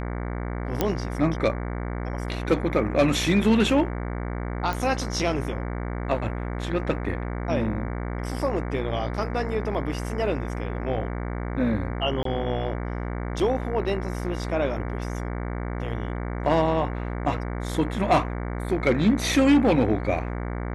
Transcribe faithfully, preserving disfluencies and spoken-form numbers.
ご存知ですか？なんか聞いたことある。あの心臓でしょ？あ、それはちょっと違うんですよ。あ、違ったっけ？はい。うん、エクソソームっていうのは簡単に言うとまあ物質にあるんですけれども、うん、あのー、情報を伝達する力がある物質っていうふうに。ああ、あ、そっちの、あ、そうか、認知症予防の方か。